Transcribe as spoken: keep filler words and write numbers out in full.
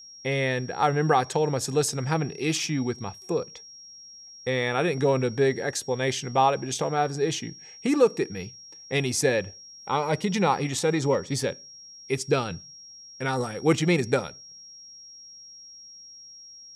And I remember I told him, I said, listen, I'm having an issue with my foot. And I didn't go into a big explanation about it, but just told him I have an issue. He looked at me and he said, I, I kid you not, he just said these words. He said, it's done. And I was like, what do you mean it's done?